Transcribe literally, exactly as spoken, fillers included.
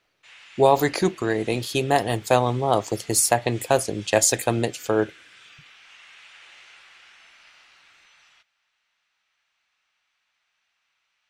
While recuperating, he met and fell in love with his second cousin, Jessica Mitford.